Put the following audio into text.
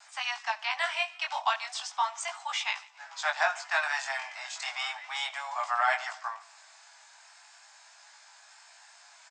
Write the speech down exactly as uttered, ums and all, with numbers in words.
सैयद का कहना है कि वो ऑडियंस रिस्पॉन्स से खुश हैं। So at Health Television H T V we do a variety of programs.